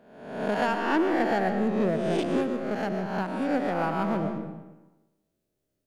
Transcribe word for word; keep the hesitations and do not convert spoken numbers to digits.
Annika täällä kysyy, että tiedotteko, että irrotellaan mahdollisesti